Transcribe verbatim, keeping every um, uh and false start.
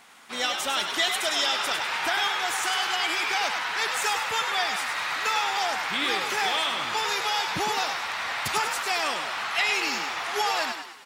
The outside, gets to the outside, down the sideline he goes. It's a foot race. No one. He is gone. Bolivar Pula. Touchdown. eighty-one.